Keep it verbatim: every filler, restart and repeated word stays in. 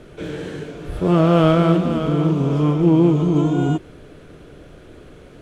فانظروا